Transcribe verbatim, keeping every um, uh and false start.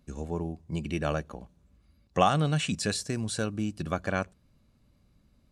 hovoru nikdy daleko. Plán naší cesty musel být dvakrát